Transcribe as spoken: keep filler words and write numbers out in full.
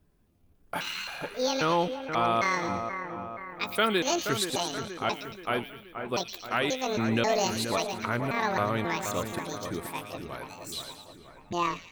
You know, uh, I found it interesting. I, I, I, like, I noticed, like, I'm not allowing myself to be too affected by this. Yeah.